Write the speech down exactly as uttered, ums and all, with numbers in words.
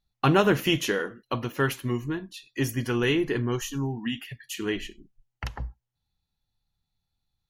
Another feature of the first movement is the delayed emotional recapitulation.